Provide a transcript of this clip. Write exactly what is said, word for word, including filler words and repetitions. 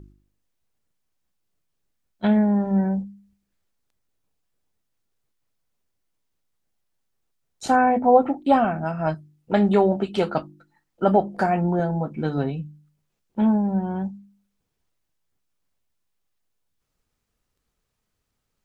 อืมใช่เพราะว่าทุกอย่างอะค่ะมันโยงไปเกี่ยวกับระบบการเมืองหมดเลยอืม